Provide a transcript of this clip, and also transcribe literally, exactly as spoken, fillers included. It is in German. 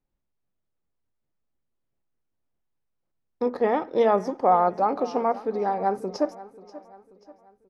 Okay, ja, super. Danke schon mal für die ganzen Tipps.